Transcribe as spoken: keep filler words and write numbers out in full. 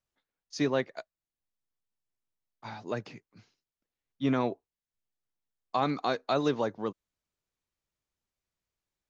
See, like, uh, like, you know, I'm I, I live like really